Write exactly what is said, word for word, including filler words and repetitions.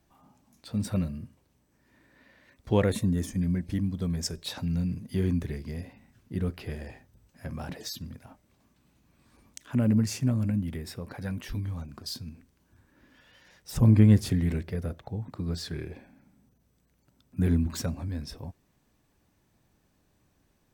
천사는 부활하신 예수님을 빈 무덤에서 찾는 여인들에게 이렇게 말했습니다. 하나님을 신앙하는 일에서 가장 중요한 것은 성경의 진리를 깨닫고 그것을 늘 묵상하면서